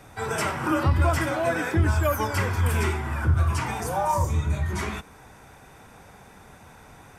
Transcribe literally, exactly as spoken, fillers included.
I'm fucking forty-two still doing this shit.